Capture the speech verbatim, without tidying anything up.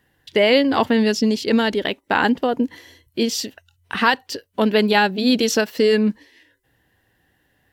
stellen, auch wenn wir sie nicht immer direkt beantworten, ist, hat und wenn ja, wie dieser Film